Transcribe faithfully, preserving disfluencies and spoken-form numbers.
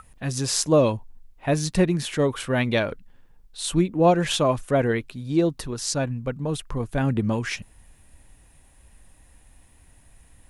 As his slow, hesitating strokes rang out, Sweetwater saw Frederick yield to a sudden but most profound emotion.